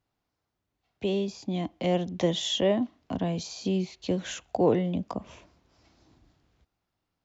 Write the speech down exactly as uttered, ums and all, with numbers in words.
песня рдш российских школьников